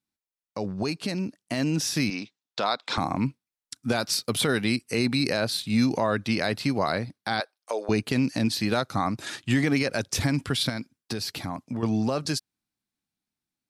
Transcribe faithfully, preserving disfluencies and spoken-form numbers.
awaken n c dot com. That's absurdity, A B S U R D I T Y, at awaken n c dot com. You're going to get a ten percent discount. We'd love to